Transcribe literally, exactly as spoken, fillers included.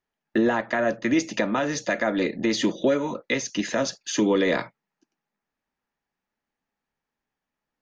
La característica más destacable de su juego es quizás su volea.